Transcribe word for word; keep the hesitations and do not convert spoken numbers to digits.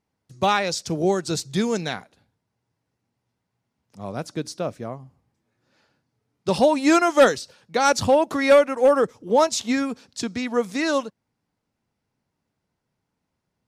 bias towards us doing that. Oh, that's good stuff, y'all. The whole universe, God's whole created order wants you to be revealed